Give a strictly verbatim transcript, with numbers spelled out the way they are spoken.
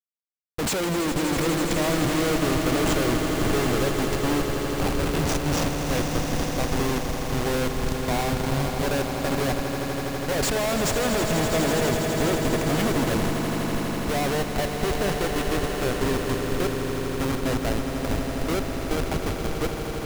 So you will take the time here, you can also do the record through, for instance, like public work, farm, whatever, yeah. Yeah, so I understand that you've done a lot of work with the community then. Yeah, well, I think that we did uh, really good, good, good, good, good, good, good, good,